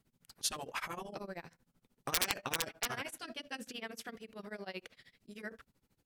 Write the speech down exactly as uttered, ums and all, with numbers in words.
So how? Oh yeah. I I and I, I still get those D Ms from people who are like, "You're